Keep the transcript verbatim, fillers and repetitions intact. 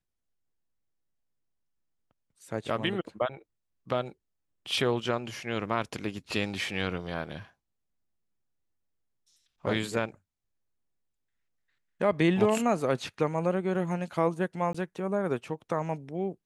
Ya bilmiyorum, Saçmalık. ben ben şey olacağını düşünüyorum. Her türlü gideceğini düşünüyorum yani. O Hadi yüzden ya. Ya belli mutsuz. olmaz. Açıklamalara göre hani kalacak mı alacak diyorlar da çok da ama bu